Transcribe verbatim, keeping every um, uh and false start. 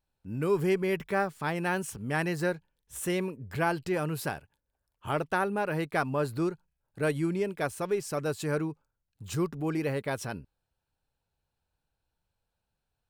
नोभेमेडका finance manager same ग्नाल्टेअनुसार हडतालमा रहेका मजदुर र युनियनका सबै सदस्यहरू झुट बोलिरहेका छन्।